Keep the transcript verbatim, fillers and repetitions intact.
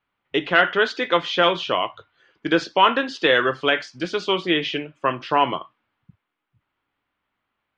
A characteristic of shell shock, the despondent stare reflects disassociation from trauma.